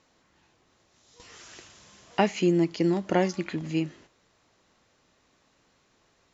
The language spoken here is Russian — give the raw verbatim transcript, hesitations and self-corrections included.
афина кино праздник любви